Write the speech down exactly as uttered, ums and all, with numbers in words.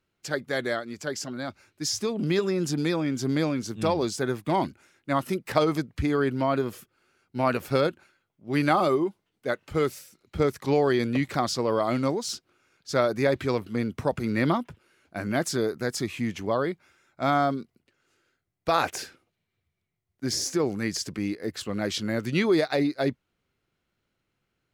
take that out and you take something out, there's still millions and millions and millions of dollars mm. that have gone. Now, I think COVID period might have might have hurt. We know that Perth, Perth Glory and Newcastle are ownerless, so the A P L have been propping them up, and that's a that's a huge worry. Um, but there still needs to be explanation. Now, the new A, A,